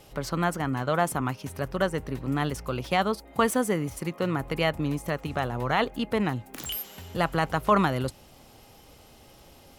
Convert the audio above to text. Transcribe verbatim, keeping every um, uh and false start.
personas ganadoras a magistraturas de tribunales colegiados, juezas de distrito en materia administrativa, laboral y penal. La plataforma de los